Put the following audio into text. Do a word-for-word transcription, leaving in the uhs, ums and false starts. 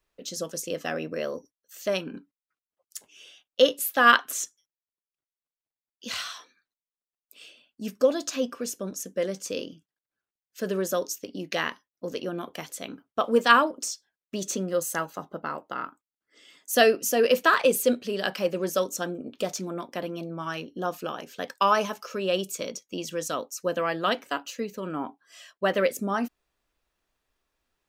which is obviously a very real thing. It's that you've got to take responsibility for the results that you get or that you're not getting, but without beating yourself up about that. So, so if that is simply, okay, the results I'm getting or not getting in my love life, like I have created these results, whether I like that truth or not, whether it's my